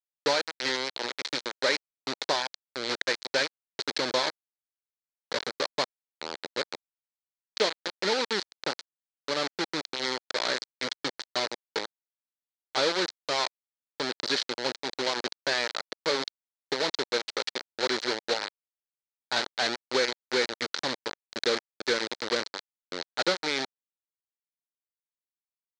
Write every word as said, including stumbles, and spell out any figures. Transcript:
Right view on the issues of race and class in the U K today. Mister John Barnes. Welcome to our fund. John, in all these discussions, when I'm talking to you guys, you superstars and things, I always start from the position of wanting to understand, I suppose, for want of better expression, what is your why? And, and where, where did you come from to go to the journey to Wembley? I don't mean